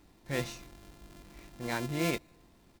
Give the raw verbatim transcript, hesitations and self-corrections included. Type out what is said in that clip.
เฮ้ยงานพี่